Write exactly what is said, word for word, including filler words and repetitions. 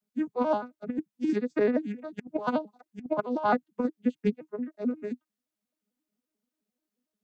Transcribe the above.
You are, I mean, easy to say that, you know, you want, you want a lot, but you're speaking from your own